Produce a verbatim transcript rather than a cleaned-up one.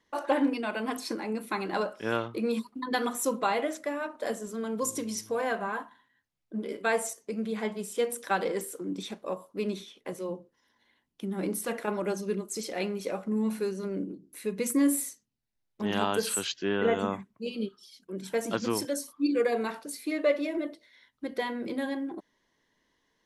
Doch dann, genau, dann hat es schon angefangen. Aber Ja. irgendwie hat man dann noch so beides gehabt. Also so man wusste, wie es vorher war und weiß irgendwie halt, wie es jetzt gerade ist. Und ich habe auch wenig, also genau, Instagram oder so benutze ich eigentlich auch nur für so ein, für Business und habe Ja, ich das verstehe, relativ ja. wenig. Und ich weiß nicht, nutzt du Also, das viel oder macht das viel bei dir mit, mit deinem Inneren?